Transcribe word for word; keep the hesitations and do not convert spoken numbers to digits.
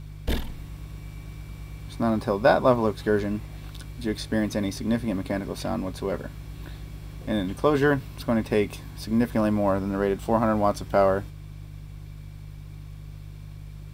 It's not until that level of excursion that you experience any significant mechanical sound whatsoever. In an enclosure, it's going to take significantly more than the rated four hundred watts of power